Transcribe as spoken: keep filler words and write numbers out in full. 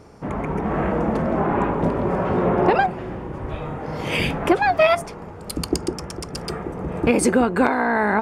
Come on. Come on, fast. There's a good girl.